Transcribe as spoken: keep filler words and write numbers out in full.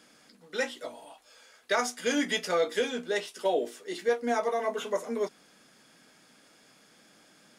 Blech, oh, das Grillgitter, Grillblech drauf. Ich werde mir aber dann noch ein bisschen was anderes